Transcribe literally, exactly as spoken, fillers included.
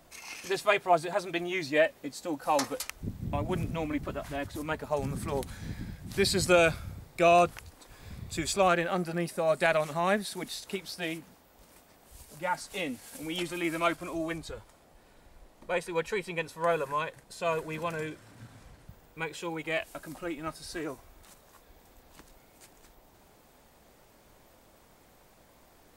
This vaporizer hasn't been used yet, it's still cold, but I wouldn't normally put that there because it will make a hole in the floor. This is the guard to slide in underneath our Dadon hives, which keeps the gas in, and we usually leave them open all winter. Basically we're treating against varroa mite, so we want to make sure we get a complete and utter seal.